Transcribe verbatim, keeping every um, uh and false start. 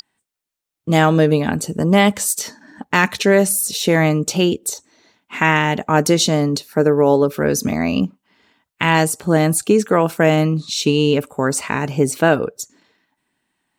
Now moving on to the next actress, Sharon Tate had auditioned for the role of Rosemary. As Polanski's girlfriend, she, of course, had his vote.